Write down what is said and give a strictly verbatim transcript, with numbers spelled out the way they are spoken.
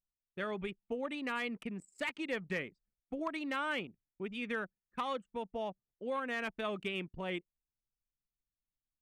There will be forty-nine consecutive days, forty-nine, with either college football or an N F L game played